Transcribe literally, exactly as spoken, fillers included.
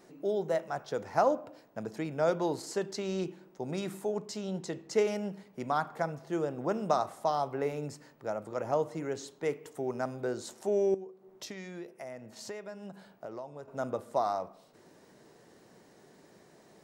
all that much of help. Number three, Noble City. For me, fourteen to ten. He might come through and win by five lengths. But I've got a healthy respect for numbers four, two, and seven, along with number five.